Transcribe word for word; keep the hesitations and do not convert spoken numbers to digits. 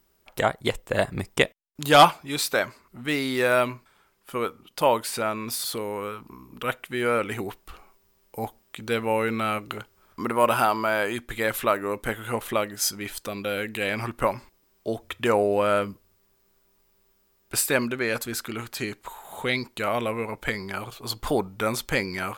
Ja, jättemycket. Ja, just det. Vi, för ett tag sedan så drack vi öl ihop. Och det var ju när men det var det här med Y P G-flaggor och P K K-flaggsviftande grejen höll på. Och då bestämde vi att vi skulle typ skänka alla våra pengar, alltså poddens pengar,